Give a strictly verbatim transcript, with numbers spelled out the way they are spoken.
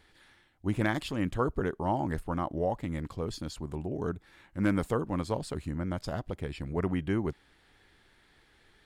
We can actually interpret it wrong if we're not walking in closeness with the Lord. And then the third one is also human. That's application. What do we do with